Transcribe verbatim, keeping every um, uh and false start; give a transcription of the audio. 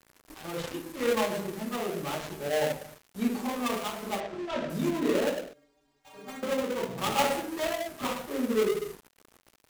쉽게만 좀 생각하지 마시고 이 코로나 사태가 끝난 이후에 한번을 좀 막았을 때 학생들을